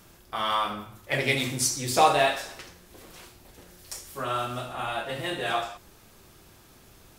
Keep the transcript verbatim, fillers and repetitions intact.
Um, and again, you can you saw that from uh, the handout.